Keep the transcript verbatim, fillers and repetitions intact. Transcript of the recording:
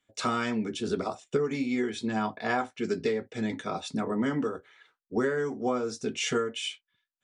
time, which is about thirty years now after the day of Pentecost. Now remember, where was the church